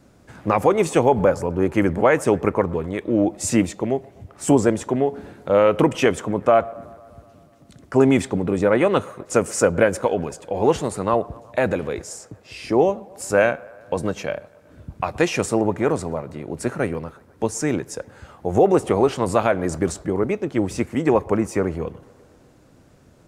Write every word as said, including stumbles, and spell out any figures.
На фоні всього безладу, який відбувається у прикордонні, у Сівському, Суземському, е, Трубчевському та Климівському, друзі, районах, це все Брянська область, оголошено сигнал Едельвейс. Що це означає? А те, що силовики Росгвардії у цих районах посиляться. В області оголошено загальний збір співробітників у всіх відділах поліції регіону.